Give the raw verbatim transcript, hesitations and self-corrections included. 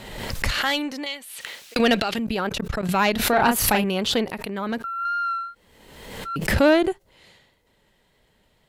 kindness. They went above and beyond to provide for us financially and economically. We could.